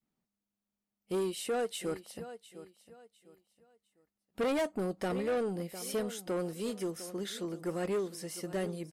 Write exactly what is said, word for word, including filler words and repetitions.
И еще о черте. Приятно утомленный всем, что он видел, слышал и говорил в заседании